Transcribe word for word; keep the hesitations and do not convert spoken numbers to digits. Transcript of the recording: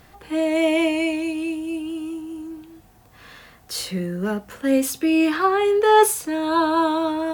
pain to a place behind the sun.